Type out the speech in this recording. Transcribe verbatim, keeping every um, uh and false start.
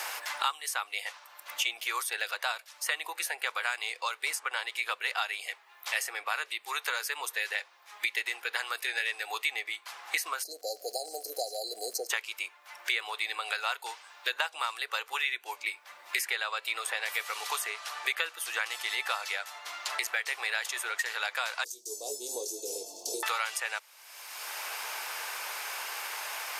आमने सामने हैं। चीन की ओर से लगातार सैनिकों की संख्या बढ़ाने और बेस बनाने की खबरें आ रही हैं। ऐसे में भारत भी पूरी तरह से मुस्तैद है। बीते दिन प्रधानमंत्री नरेंद्र मोदी ने भी इस मसले पर प्रधानमंत्री कार्यालय में चर्चा की थी। पीएम मोदी ने मंगलवार को लद्दाख मामले पर पूरी रिपोर्ट ली। इसके अलावा तीनों सेना के प्रमुखों से विकल्प सुझाने के लिए कहा गया। इस बैठक में राष्ट्रीय सुरक्षा सलाहकार अजीत डोभाल भी मौजूद रहे। इस दौरान सेना